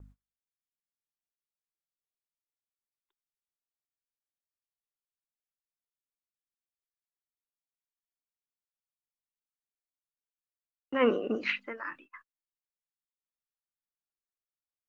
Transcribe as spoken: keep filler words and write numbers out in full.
那你你是在哪里呀？